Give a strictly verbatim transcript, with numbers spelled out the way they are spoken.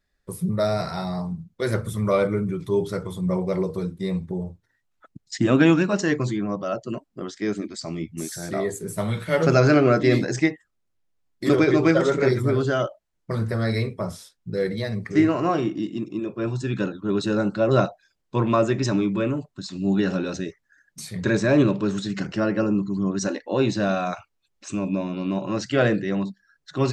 Acostumbra a, pues se acostumbra a verlo en YouTube, se acostumbra a jugarlo todo el tiempo. Sí, aunque yo creo que igual se debe conseguir más barato, ¿no? Pero es que doscientos está muy, muy Sí, exagerado. O es- está muy sea, tal caro vez en alguna tienda. y, Es que y no lo puede, que no puede tal vez justificar que el juego revisar sea. con el tema de Game Pass, deberían Sí, incluir. no, no, y, y, y no pueden justificar que el juego sea tan caro. O sea, por más de que sea muy bueno, pues un juego que ya salió hace Sí, trece años, no puedes justificar que valga lo mismo que un juego que sale hoy. O sea, pues no, no, no, no, no es equivalente, digamos. Es como